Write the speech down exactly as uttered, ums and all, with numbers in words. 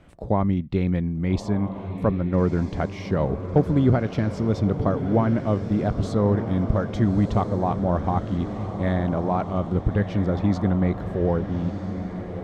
Kwame Damon Mason from the Northern Touch Show. Hopefully you had a chance to listen to part one of the episode. In part two, we talk a lot more hockey and a lot of the predictions that he's going to make for the